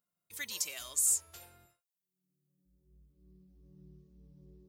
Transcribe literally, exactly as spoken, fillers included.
for details.